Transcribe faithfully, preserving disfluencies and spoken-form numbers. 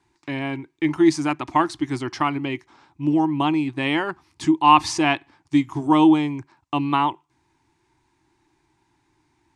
and increases at the parks because they're trying to make more money there to offset the growing amount